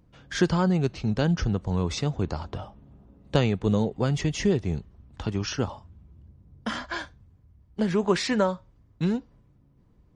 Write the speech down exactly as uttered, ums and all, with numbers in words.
是他那个挺单纯的朋友先回答的，但也不能完全确定他就是啊。啊，那如果是呢？嗯？